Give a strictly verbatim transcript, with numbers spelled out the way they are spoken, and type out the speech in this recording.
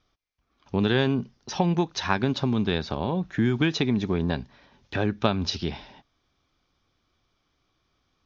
오늘은 성북 작은 천문대에서 교육을 책임지고 있는 별밤지기